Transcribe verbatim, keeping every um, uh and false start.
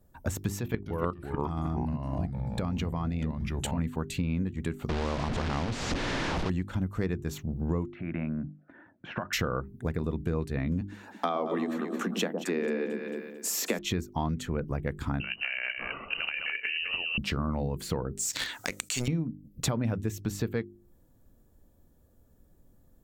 a specific work, um, like Don Giovanni in twenty fourteen that you did for the Royal Opera House, where you kind of created this rotating structure, like a little building, uh, where you kind of projected sketches onto it like a kind of journal of sorts. I, can you tell me how this specific